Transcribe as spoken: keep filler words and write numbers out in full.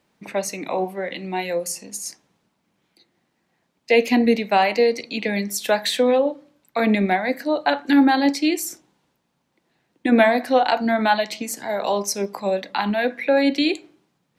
crossing over in meiosis. They can be divided either in structural or numerical abnormalities. Numerical abnormalities are also called aneuploidy,